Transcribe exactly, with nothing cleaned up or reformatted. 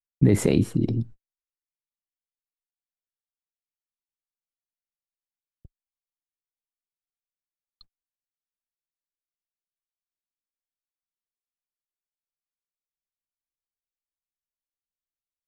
De seis, sí.